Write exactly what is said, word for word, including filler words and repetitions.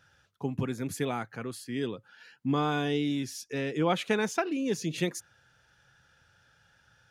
como, por exemplo, sei lá, Carosella, mas é, eu acho que é nessa linha, assim, tinha que